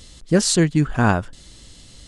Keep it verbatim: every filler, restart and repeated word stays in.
Yes, sir, you have.